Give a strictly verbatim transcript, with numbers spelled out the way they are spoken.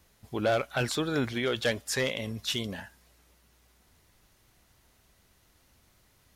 Popular al sur del río Yangtze en China.